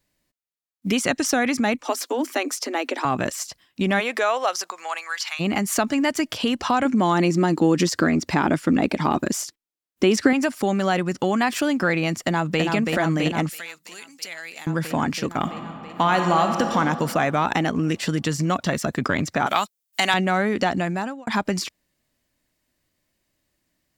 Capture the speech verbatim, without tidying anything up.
This episode is made possible thanks to Naked Harvest. You know your girl loves a good morning routine, and something that's a key part of mine is my gorgeous greens powder from Naked Harvest. These greens are formulated with all natural ingredients and are vegan friendly and, and free of gluten, dairy and refined sugar. I love the pineapple flavour and it literally does not taste like a greens powder. And I know that no matter what happens